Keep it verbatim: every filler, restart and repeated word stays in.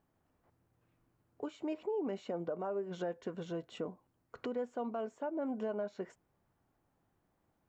Uśmiechnijmy się do małych rzeczy w życiu, które są balsamem dla naszych serc.